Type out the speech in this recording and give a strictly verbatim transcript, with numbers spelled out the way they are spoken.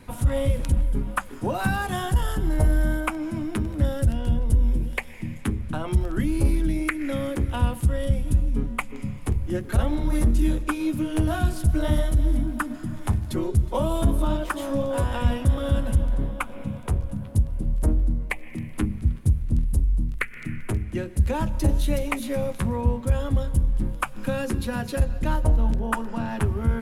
Afraid. Whoa, na, na, na, na, na. I'm really not afraid. You come with your evilest plan to overthrow I man. You got to change your program, 'cause Jaja got the whole wide world.